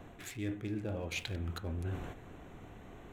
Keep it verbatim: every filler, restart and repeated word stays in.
vier Bilder ausstellen kann. Ne?